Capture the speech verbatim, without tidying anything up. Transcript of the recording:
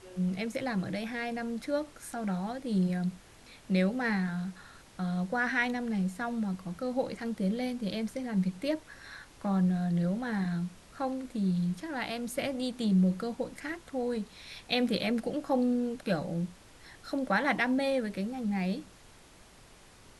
Ừm, em sẽ làm ở đây hai năm trước, sau đó thì ờ, nếu mà ờ, qua hai năm này xong mà có cơ hội thăng tiến lên thì em sẽ làm việc tiếp. Còn ờ, nếu mà không thì chắc là em sẽ đi tìm một cơ hội khác thôi. Em thì em cũng không kiểu không quá là đam mê với cái ngành này ấy.